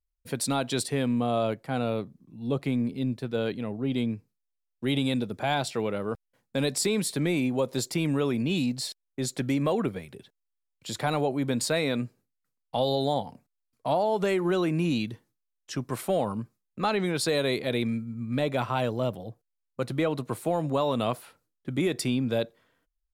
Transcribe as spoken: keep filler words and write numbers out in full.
if it's not just him uh, kind of looking into the, you know, reading, reading into the past or whatever, then it seems to me what this team really needs is to be motivated, which is kind of what we've been saying all along. All they really need to perform, I'm not even going to say at a at a mega high level, but to be able to perform well enough to be a team that